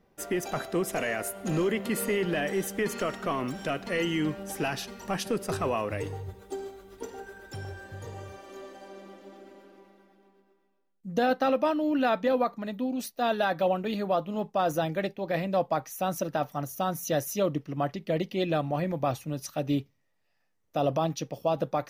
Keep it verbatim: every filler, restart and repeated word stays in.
اس پی اس پښتو سره یاست. نوري کیسې له اس پی اس ډاٹ کام ډاٹ اے یو سلیش پښتو څخه واورئ. د طالبانو له بیا واکمنېدو وروسته له ګاونډي هیوادونو په ځانګړي توګه هند او پاکستان سره د افغانستان سیاسي او ډیپلوماټیک اړیکې له مهمو بحثونو څخه دي. طالبان چې په خوا د پاکستان